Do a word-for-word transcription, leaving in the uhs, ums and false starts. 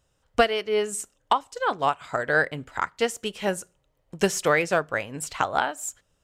But it is often a lot harder in practice because the stories our brains tell us